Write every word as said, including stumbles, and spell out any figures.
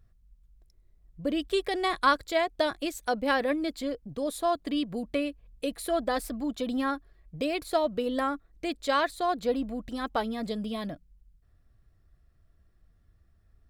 बरीकी कन्नै आखचै तां इस अभयारण्य च दो सौ त्रीह् बूह्टे, इक सौ दस ब्हूचड़ियां, डेढ़ सौ बेलां ते चार सौ जड़ी बूटियां पाइयां जंदियां न।